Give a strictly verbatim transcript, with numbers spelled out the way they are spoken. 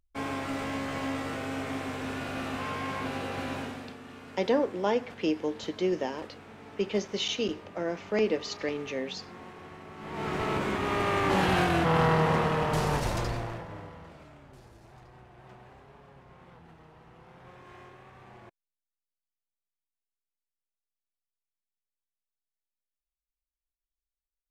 I don't like people to do that, because the sheep are afraid of strangers.